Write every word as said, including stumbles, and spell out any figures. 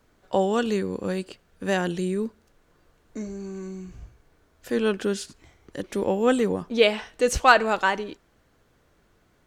overleve og ikke være at leve? Mm. Føler du, at du overlever? Ja, det tror jeg, du har ret i.